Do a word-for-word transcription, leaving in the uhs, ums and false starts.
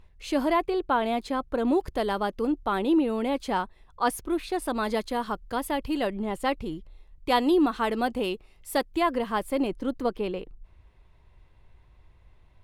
शहरातील पाण्याच्या प्रमुख तलावातून पाणी मिळवण्याच्या अस्पृश्य समाजाच्या हक्कासाठी लढण्यासाठी त्यांनी महाडमध्ये सत्याग्रहाचे नेतृत्व केले.